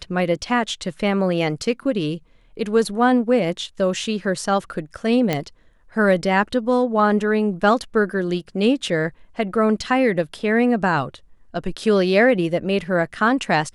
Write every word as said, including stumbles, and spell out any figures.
theft might attach to family antiquity, it was one which, though she herself could claim it, her adaptable, wandering, Weltbürgerliche nature had grown tired of caring about, a peculiarity that made her a contrast